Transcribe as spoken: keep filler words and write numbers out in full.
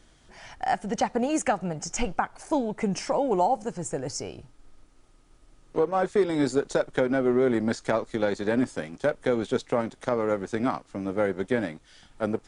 uh, for the Japanese government to take back full control of the facility? Well, my feeling is that TEPCO never really miscalculated anything. TEPCO was just trying to cover everything up from the very beginning. And the